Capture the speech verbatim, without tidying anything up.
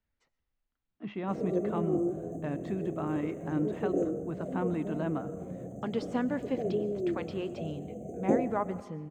She asked me to come uh, to Dubai and help with a family dilemma. On December fifteenth, twenty eighteen, Mary Robinson